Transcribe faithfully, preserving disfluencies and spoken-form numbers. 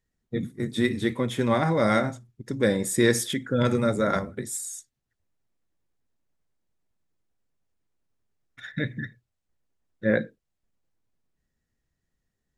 E De, de continuar lá, muito bem, se esticando nas árvores. É,